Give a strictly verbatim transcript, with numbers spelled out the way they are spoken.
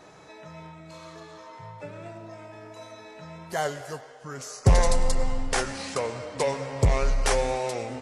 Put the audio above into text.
Girl, you press on,